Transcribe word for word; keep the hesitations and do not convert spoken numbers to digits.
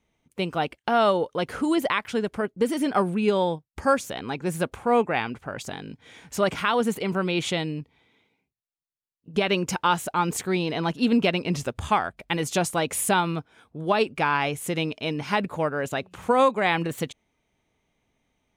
think like, oh, like who is actually the per this isn't a real person, like this is a programmed person. So like how is this information getting to us on screen and like even getting into the park? And it's just like some white guy sitting in headquarters like programmed the situation.